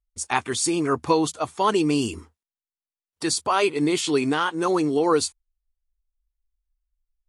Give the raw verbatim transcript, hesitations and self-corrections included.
after seeing her post a funny meme. Despite initially not knowing Laura's